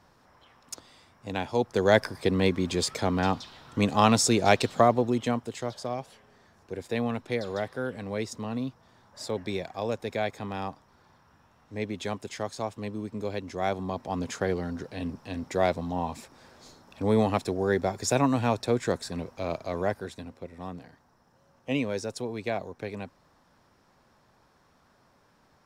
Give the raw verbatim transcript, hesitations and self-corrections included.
And I hope the wrecker can maybe just come out. I mean, honestly, I could probably jump the trucks off, but if they want to pay a wrecker and waste money, so be it. I'll let the guy come out, maybe jump the trucks off. Maybe we can go ahead and drive them up on the trailer and, and, and drive them off. And we won't have to worry about, because I don't know how a tow truck's going to, uh, a wrecker's going to put it on there. Anyways, that's what we got. We're picking up